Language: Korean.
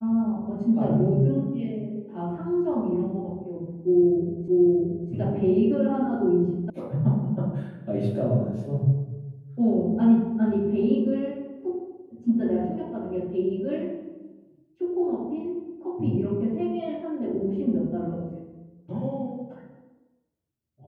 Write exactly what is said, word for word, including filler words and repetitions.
아 어 진짜 다른 모든 게 다 상점 이런 거 밖에 없고 뭐 진짜 음. 베이글 하나도 이십 다 아 이십다 원이었어? 어 아니 아니 베이글 쿠 진짜 내가 충격받은 게 베이글, 초코머핀, 커피 음. 이렇게 세 개를 샀는데 오십 몇 달러였어.